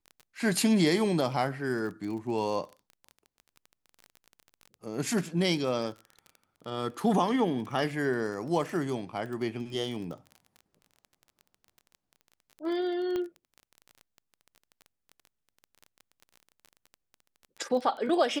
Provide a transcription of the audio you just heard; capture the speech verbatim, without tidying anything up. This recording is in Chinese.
是清洁用的还是比如说呃是那个呃厨房用还是卧室用还是卫生间用的？嗯，厨房如果是